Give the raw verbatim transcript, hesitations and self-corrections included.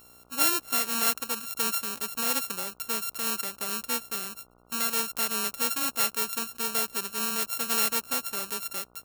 One quite remarkable distinction is noticeable to a stranger going through France, and that is that an occasional factory seems to be located in the midst of an agricultural district.